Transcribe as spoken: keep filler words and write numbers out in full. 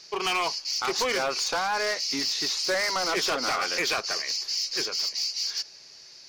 tornano a e poi... scalzare il sistema nazionale. Esattamente, esattamente, esattamente.